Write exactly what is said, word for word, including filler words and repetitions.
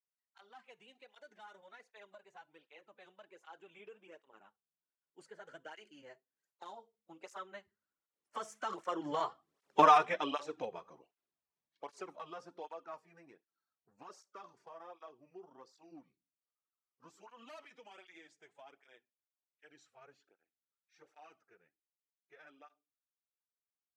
अल्लाह के दीन के मददगार होना इस पैगंबर के साथ मिलके, तो पैगंबर के साथ जो लीडर भी है तुम्हारा, उसके साथ गद्दारी की है, आओ उनके सामने फस्तगफिरुल्लाह और आके अल्लाह से तौबा करो। और सिर्फ अल्लाह से तौबा काफी नहीं है, वस्तगफर लहुमुर रसूल, रसूलुल्लाह भी तुम्हारे लिए इस्तिगफार करें, यानी सिफारिश करें, शफाअत करें कि अल्लाह